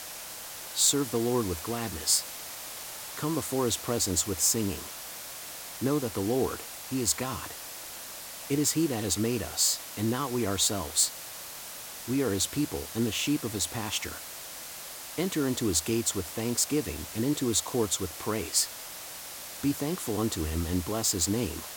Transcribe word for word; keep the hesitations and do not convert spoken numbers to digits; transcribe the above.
Serve the Lord with gladness. Come before His presence with singing. Know that the Lord, He is God. It is He that has made us, and not we ourselves. We are His people and the sheep of His pasture. Enter into His gates with thanksgiving and into His courts with praise. Be thankful unto Him and bless His name,